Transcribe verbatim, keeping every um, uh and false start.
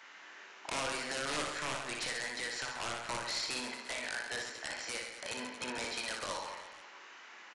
Or is the road fraught with challenges some are foreseen and others as yet unimaginable?